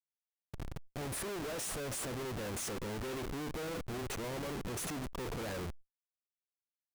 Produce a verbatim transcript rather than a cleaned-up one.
Un film western statunitense con Gary Cooper, Ruth Roman e Steve Cochran.